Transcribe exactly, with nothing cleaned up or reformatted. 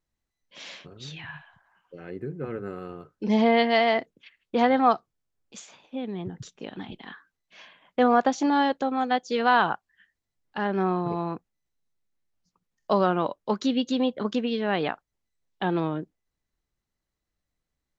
いやいや、いろいろあるな。ねえ。いや、でも、生命の危機はないな。でも私の友達は、あのーお、あの、置き引きみ、置き引きじゃないや。あの、